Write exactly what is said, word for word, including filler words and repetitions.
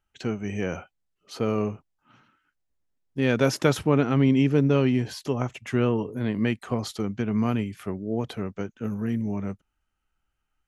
over here. So yeah, that's that's what I mean. Even though you still have to drill, and it may cost a bit of money for water, but uh, rainwater.